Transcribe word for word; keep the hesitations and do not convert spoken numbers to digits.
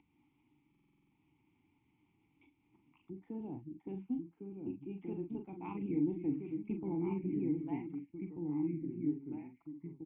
We could have. We could have. He could have took us out of here. Listen, people are leaving here. Black people are leaving here. Black people.